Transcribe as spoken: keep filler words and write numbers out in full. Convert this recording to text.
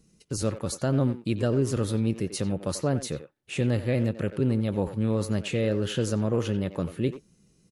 з Оркостаном і дали зрозуміти цьому посланцю, що негайне припинення вогню означає лише замороження конфлікту,